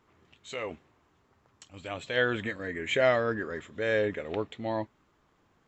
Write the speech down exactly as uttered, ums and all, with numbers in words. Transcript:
So I was downstairs getting ready to get a shower, get ready for bed, got to work tomorrow.